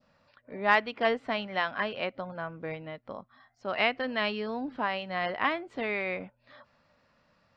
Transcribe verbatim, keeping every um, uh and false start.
Radical sign lang ay etong number na to. So, eto na yung final answer.